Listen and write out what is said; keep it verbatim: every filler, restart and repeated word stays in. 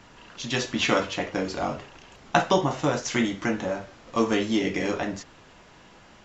so just be sure to check those out. I've built my first three D printer over a year ago, and